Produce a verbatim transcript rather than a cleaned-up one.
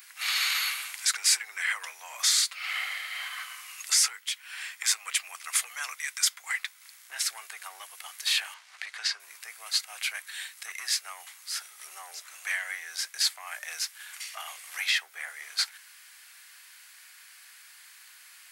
is considering the Hera lost. The search isn't much more than a formality at this point. That's the one thing I love about the show, because when you think about Star Trek, there is no no barriers as far as uh, racial barriers.